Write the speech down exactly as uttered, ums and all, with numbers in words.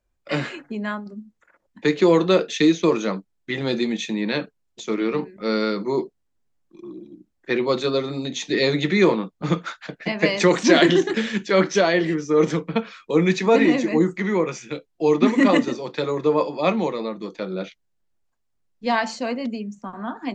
İnandım. Peki orada şeyi soracağım. Bilmediğim için yine soruyorum. Hı. Ee, bu e, peri bacalarının içinde ev gibi ya onun. Çok Evet. cahil, çok cahil gibi sordum. Onun içi var ya, içi Evet. oyuk gibi orası. Orada mı kalacağız? Otel orada va- var mı oralarda oteller? Ya şöyle diyeyim sana